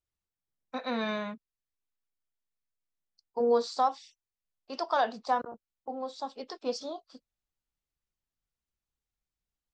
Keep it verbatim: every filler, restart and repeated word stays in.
Mm-mm. Ungu soft itu kalau dicam ungu soft itu biasanya di-